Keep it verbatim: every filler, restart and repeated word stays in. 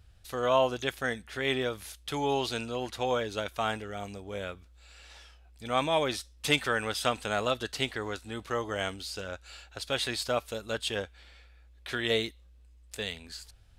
for all the different creative tools and little toys I find around the web. You know, I'm always tinkering with something. I love to tinker with new programs, uh, especially stuff that lets you create things.